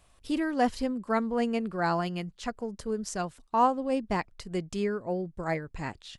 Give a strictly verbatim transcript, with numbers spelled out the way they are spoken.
Peter left him grumbling and growling and chuckled to himself all the way back to the dear old briar patch.